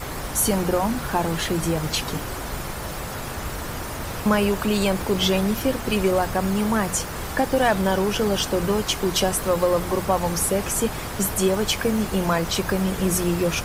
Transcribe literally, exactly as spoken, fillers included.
Синдром хорошей девочки. Мою клиентку Дженнифер привела ко мне мать, которая обнаружила, что дочь участвовала в групповом сексе с девочками и мальчиками из ее школы.